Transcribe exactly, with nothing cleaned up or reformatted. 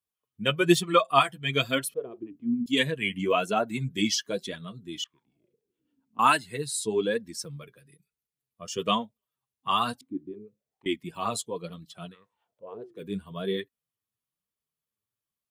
नब्बे दशमलव आठ मेगाहर्ट्ज पर आपने ट्यून किया है रेडियो आजाद हिंद, देश का चैनल देश के लिए। आज है सोलह दिसंबर का दिन और श्रोताओं, आज के दिन के इतिहास को अगर हम छाने तो आज का दिन हमारे